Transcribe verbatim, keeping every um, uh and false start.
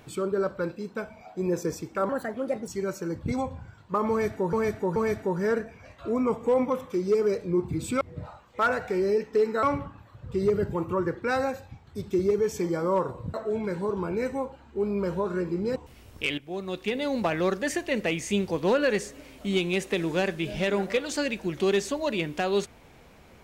de la plantita y necesitamos algún herbicida selectivo, vamos a escoger, escoger, escoger unos combos que lleve nutrición para que él tenga, que lleve control de plagas y que lleve sellador, un mejor manejo, un mejor rendimiento. El bono tiene un valor de setenta y cinco dólares y en este lugar dijeron que los agricultores son orientados